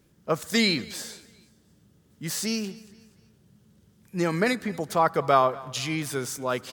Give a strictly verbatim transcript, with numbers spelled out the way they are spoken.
of thieves. You see, you know, many people talk about Jesus like